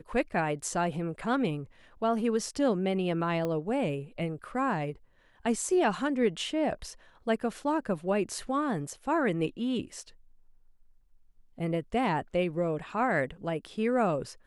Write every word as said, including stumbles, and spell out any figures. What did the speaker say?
The quick-eyed saw him coming while he was still many a mile away, and cried, "I see a hundred ships, like a flock of white swans, far in the east." And at that they rowed hard, like heroes,